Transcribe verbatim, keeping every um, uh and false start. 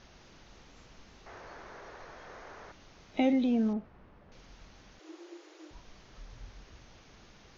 Эллину